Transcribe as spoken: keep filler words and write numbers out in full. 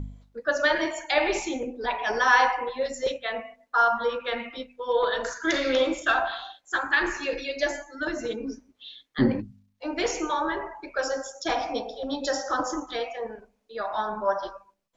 Because when it's everything like alive, music and public and people and screaming, so sometimes you, you're just losing. And in this moment, because it's technique, you need just concentrate on your own body.